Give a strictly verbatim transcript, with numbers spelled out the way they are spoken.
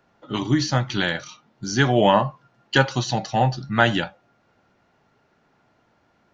Rue Saint-Clair, zéro un, quatre cent trente Maillat